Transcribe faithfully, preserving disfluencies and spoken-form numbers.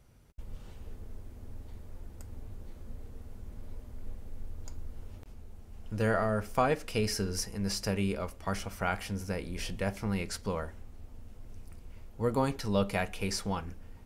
There are five cases in the study of partial fractions that you should definitely explore. We're going to look at case one,